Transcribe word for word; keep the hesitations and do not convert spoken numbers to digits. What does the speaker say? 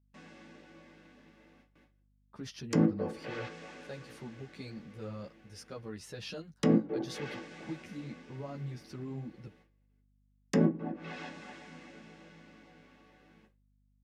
Christian Yordanov here. Thank you for booking the discovery session. I just want to quickly run you through the